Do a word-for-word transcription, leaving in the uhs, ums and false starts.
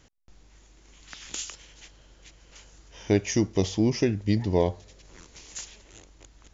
хочу послушать би два